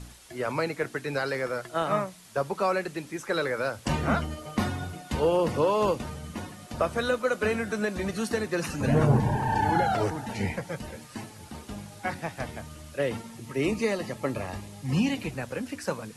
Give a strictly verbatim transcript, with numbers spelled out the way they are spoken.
ఈ అమ్మాయిని ఇక్కడ పెట్టింది వాళ్ళే కదా, డబ్బు కావాలంటే దీన్ని తీసుకెళ్ళాలి కదా. ఓహో, బఫెల్లో కూడా బ్రెయిన్ ఉంటుందని నిన్ను చూస్తేనే తెలుస్తుంది. రే ఇప్పుడు ఏం చేయాలో చెప్పండి రా. మీరే కిడ్నాపర్ అని ఫిక్స్ అవ్వాలి.